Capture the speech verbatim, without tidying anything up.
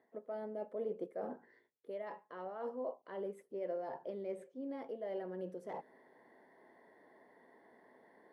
propaganda política que era abajo, a la izquierda, en la esquina y la de la manito. O sea,